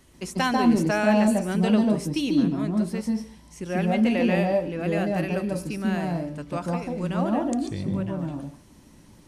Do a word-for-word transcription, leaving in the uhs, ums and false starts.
estando, le está lastimando la autoestima, ¿no? Entonces, si realmente le, le va a levantar el autoestima el tatuaje, en buena hora, sí. en buena hora.